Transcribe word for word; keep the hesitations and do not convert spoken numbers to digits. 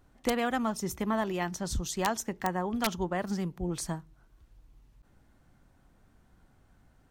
Té a veure amb el sistema d'aliances socials que cada un dels governs impulsa.